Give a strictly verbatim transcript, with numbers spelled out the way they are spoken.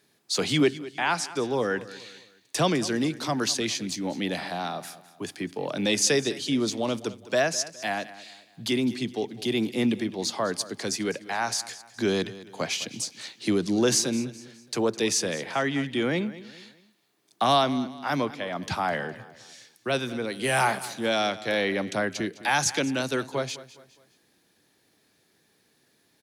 So he would ask the Lord, tell me, is there any conversations you want me to have with people? And they say that he was one of the best at getting people, getting into people's hearts because he would ask good questions. He would listen to what they say. How are you doing? Um, I'm okay, I'm tired. Rather than be like, yeah, yeah, okay, I'm tired too. Ask another question.